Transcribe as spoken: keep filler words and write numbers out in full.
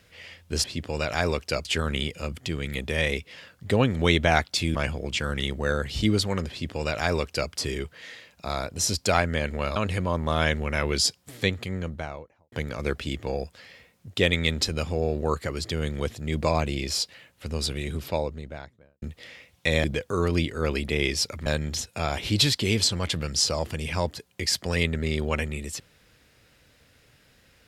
the people that I looked up journey of doing a day, going way back to my whole journey where he was one of the people that I looked up to. Uh, this is Di Manuel. I found him online when I was thinking about helping other people, getting into the whole work I was doing with New Bodies, for those of you who followed me back then, and the early, early days. And uh, he just gave so much of himself, and he helped explain to me what I needed to